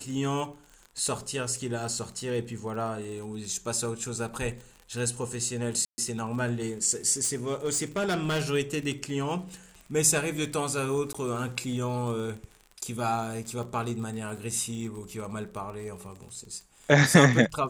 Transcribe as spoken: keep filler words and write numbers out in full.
client, sortir ce qu'il a à sortir et puis voilà, et je passe à autre chose après. Je reste professionnel, c'est, c'est normal. Les, c'est, c'est, c'est, c'est pas la majorité des clients, mais ça arrive de temps à autre un client euh, qui va qui va parler de manière agressive ou qui va mal parler. Enfin bon, c'est, c'est, c'est un peu de travail.